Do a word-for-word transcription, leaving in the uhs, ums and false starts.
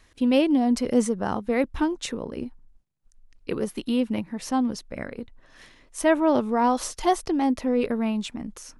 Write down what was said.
he made known to Isabel very punctually. It was the evening her son was buried. Several of Ralph's testamentary arrangements.